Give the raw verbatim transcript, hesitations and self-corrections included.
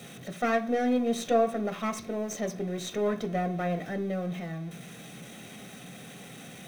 The five million you stole from the hospitals has been restored to them by an unknown hand.